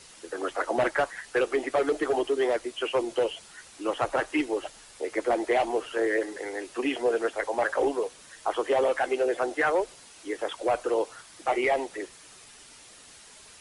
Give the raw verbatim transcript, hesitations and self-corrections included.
de nuestra comarca, pero principalmente, como tú bien has dicho, son dos los atractivos eh, que planteamos eh, en, en el turismo de nuestra comarca. Uno, asociado al Camino de Santiago, y esas cuatro variantes